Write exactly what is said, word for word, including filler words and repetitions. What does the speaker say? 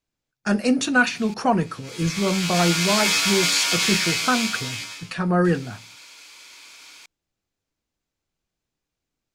An international chronicle is run by Rides North's official fan club, the Camarilla.